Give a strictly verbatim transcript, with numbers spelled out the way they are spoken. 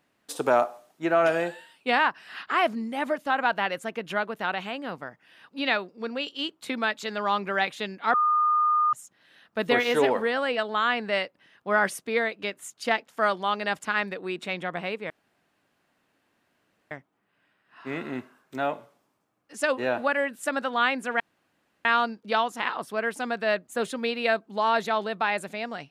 about, you know what I mean? Yeah. I have never thought about that. It's like a drug without a hangover. You know, when we eat too much in the wrong direction, our but there isn't sure. really a line that where our spirit gets checked for a long enough time that we change our behavior. Mm-mm. No. So yeah. what are some of the lines around, around y'all's house? What are some of the social media laws y'all live by as a family?